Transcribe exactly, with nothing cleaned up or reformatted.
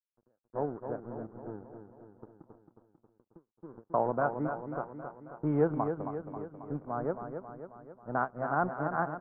It's all about Jesus. He is my son. He's my everything. And I, and I'm, and I,